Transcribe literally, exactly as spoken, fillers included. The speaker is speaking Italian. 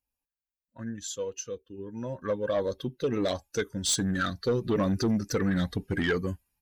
Ogni socio a turno lavorava tutto il latte consegnato durante un determinato periodo.